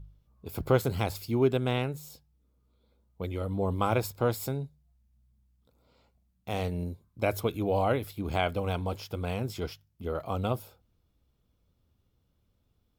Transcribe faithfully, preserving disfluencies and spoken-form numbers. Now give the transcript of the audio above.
If a person has fewer demands, when you're a more modest person, and that's what you are, if you have don't have much demands, you're you're enough.